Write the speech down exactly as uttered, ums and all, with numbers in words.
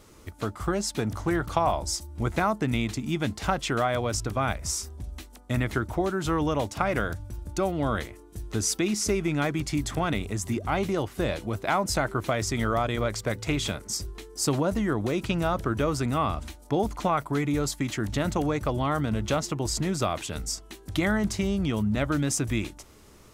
for crisp and clear calls without the need to even touch your iOS device. And if your quarters are a little tighter, don't worry. The space-saving I B T twenty is the ideal fit without sacrificing your audio expectations. So whether you're waking up or dozing off, both clock radios feature gentle wake alarm and adjustable snooze options, guaranteeing you'll never miss a beat.